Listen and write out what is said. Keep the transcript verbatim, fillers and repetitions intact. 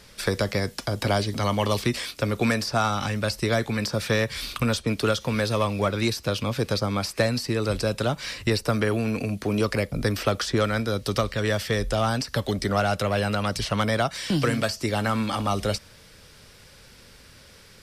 fet aquest eh, tràgic de la mort del fill, també comença a investigar i comença a fer unes pintures com més avantguardistes, no? Fetes amb estèncils, etcètera. I és també un, un punt, jo crec, d'inflexió, no? De tot el que havia fet abans, que continuarà treballant de la mateixa manera, mm-hmm. però investigant amb, amb altres